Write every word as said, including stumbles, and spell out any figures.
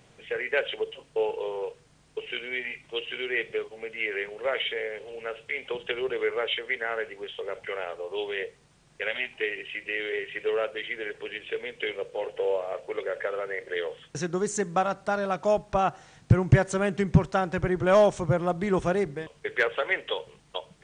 questa realtà soprattutto eh, costituirebbe, come dire, un rush, una spinta ulteriore per il rush finale di questo campionato, dove chiaramente si, deve, si dovrà decidere il posizionamento in rapporto a quello che accadrà nei playoff. Se dovesse barattare la Coppa per un piazzamento importante per i playoff, per la B, lo farebbe? Il piazzamento